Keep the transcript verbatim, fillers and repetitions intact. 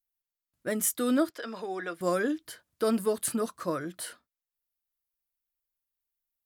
Wenn's donnert im hohle Wald, dann wird's noch kalt.